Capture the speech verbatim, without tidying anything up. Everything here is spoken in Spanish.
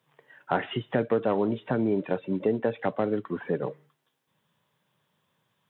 Asiste al protagonista mientras intenta escapar del crucero.